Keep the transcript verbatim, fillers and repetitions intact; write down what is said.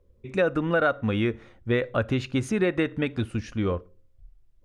adımlar atmayı ve ateşkesi reddetmekle suçluyor.